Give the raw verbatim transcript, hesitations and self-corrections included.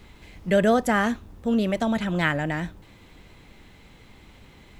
โดโดจ๊ะพรุ่งนี้ไม่ต้องมาทำงานแล้วนะ